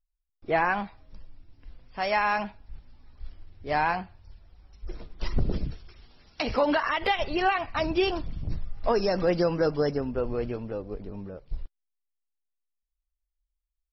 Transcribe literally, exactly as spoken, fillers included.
Yang, sayang, yang. Eh, kok nggak ada, hilang anjing. Oh iya, gue jomblo, gue jomblo, gue jomblo, gue jomblo.